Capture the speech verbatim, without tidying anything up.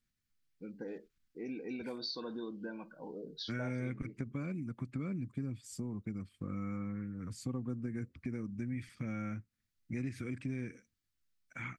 انت ايه ايه اللي إيه اللي جاب الصورة دي قدامك، او شفتها آه فين كنت دي؟ بقلب كنت بقلب كده في الصور كده، فالصورة بجد جت كده قدامي، فجالي سؤال كده: